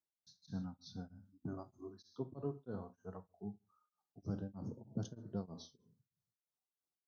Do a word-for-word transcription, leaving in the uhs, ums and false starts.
Inscenace byla v listopadu téhož roku uvedena v opeře v Dallasu.